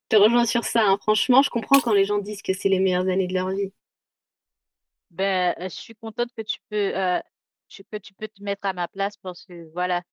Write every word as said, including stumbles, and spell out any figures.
te rejoins sur ça, hein. Franchement, je comprends quand les gens disent que c'est les meilleures années de leur vie. Ben, euh, je suis contente que tu peux, euh, tu- que tu peux te mettre à ma place parce que voilà.